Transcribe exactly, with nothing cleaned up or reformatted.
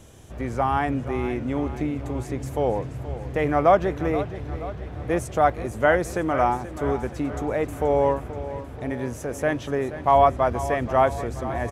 designed the new T two sixty-four. Technologically, this truck is very similar to the T two eighty-four, and it is essentially powered by the same drive system as